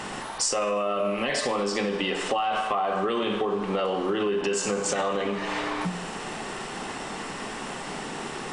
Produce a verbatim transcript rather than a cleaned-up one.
So uh, next one is going to be a flat five, really important to metal, really dissonant sounding.